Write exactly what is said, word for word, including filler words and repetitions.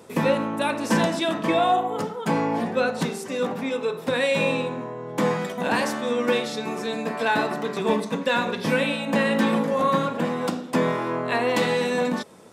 If the doctor says you're cured, but you still feel the pain, aspirations in the clouds, but your hopes go down the drain, and you wonder.